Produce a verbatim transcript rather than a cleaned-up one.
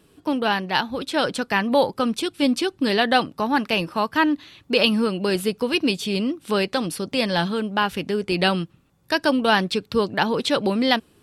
Công đoàn đã hỗ trợ cho cán bộ, công chức, viên chức, người lao động có hoàn cảnh khó khăn bị ảnh hưởng bởi dịch covid mười chín với tổng số tiền là hơn ba phẩy bốn tỷ đồng. Các công đoàn trực thuộc đã hỗ trợ bốn mươi lăm